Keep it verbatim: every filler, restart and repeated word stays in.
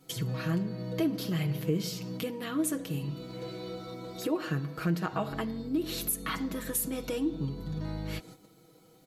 Johann, dem kleinen Fisch, genauso ging. Johann konnte auch an nichts anderes mehr denken.